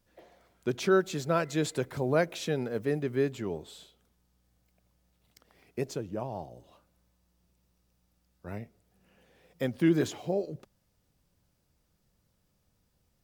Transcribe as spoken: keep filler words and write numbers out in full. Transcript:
The church is not just a collection of individuals. It's a y'all. Right? And through this whole